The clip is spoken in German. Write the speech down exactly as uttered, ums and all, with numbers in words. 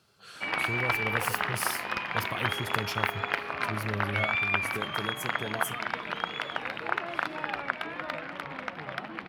Sowas, oder was, ist, was, was beeinflusst dein Schaffen? Das müssen wir so ja, der, der letzte, der letzte